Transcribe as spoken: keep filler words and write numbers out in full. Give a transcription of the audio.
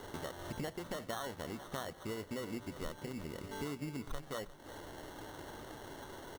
It's not just our guys on each side, there is no leakage or activity. There is even contract